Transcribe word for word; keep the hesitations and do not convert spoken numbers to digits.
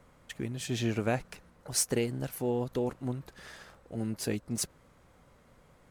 gewinnen, sonst ist er weg als Trainer von Dortmund. Und zweitens